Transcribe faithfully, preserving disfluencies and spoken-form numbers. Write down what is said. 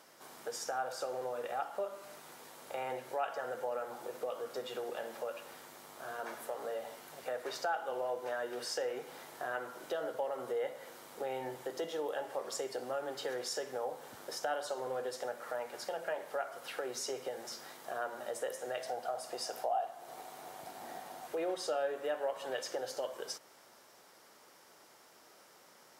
the starter solenoid output, and right down the bottom we've got the digital input um, from there. Okay, if we start the log now, you'll see um, down the bottom there, when the digital input receives a momentary signal, the starter solenoid is going to crank. It's going to crank for up to three seconds, um, as that's the maximum time specified. We also, the other option that's going to stop this